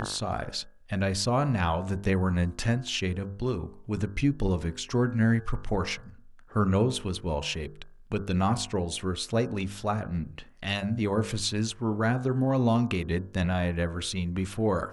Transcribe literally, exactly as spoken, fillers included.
size, and I saw now that they were an intense shade of blue, with a pupil of extraordinary proportion. Her nose was well-shaped, but the nostrils were slightly flattened, and the orifices were rather more elongated than I had ever seen before.